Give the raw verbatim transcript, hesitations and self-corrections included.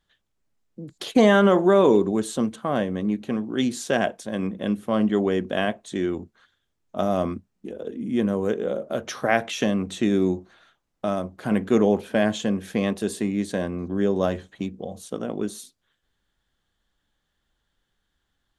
can erode with some time, and you can reset and and find your way back to, um, you know, a, attraction to uh, kind of good old fashioned fantasies and real life people. So that was